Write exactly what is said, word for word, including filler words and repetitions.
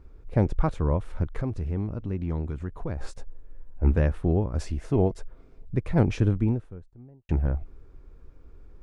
Count Pateroff had come to him at Lady Ongar's request, and therefore, as he thought, the Count should have been the first to mention her.